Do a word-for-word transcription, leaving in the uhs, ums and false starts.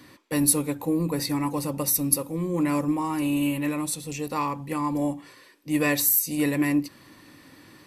Penso che comunque sia una cosa abbastanza comune, ormai nella nostra società abbiamo diversi elementi